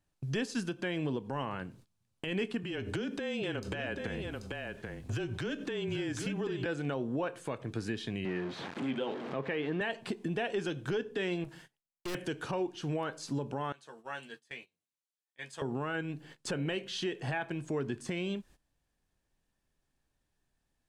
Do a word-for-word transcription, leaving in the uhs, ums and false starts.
this is the thing with LeBron. And it could be a good thing and a bad thing. And a bad thing. The good thing is he really doesn't know what fucking position he is. You don't. Okay, and that and that is a good thing if the coach wants LeBron to run the team and to run to make shit happen for the team.